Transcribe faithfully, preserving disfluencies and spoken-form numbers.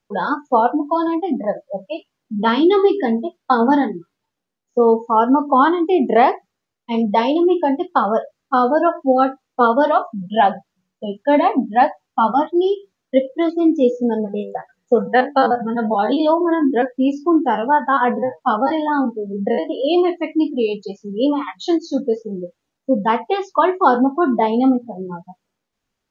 కూడా ఫార్మకాన్ అంటే drug. Okay, dynamic అంటే పవర్ అన్నమాట. సో ఫార్మకాన్ అంటే డ్రగ్ అండ్ డైనమిక్ అంటే power. Power of what? Power of drug. So ఇక్కడ డ్రగ్ పవర్ ని రిప్రజెంట్ చేస్తుంది అన్నమాట. సో డ్రగ్ పవర్, మన బాడీలో మనం డ్రగ్ తీసుకున్న తర్వాత ఆ డ్రగ్ పవర్ ఎలా ఉంటుంది, డ్రగ్ ఏం ఎఫెక్ట్ ని క్రియేట్ చేస్తుంది, ఏం యాక్షన్స్ చూపిస్తుంది. సో దట్ ఈస్ కాల్డ్ ఫార్మకోడైనమిక్ అన్నమాట.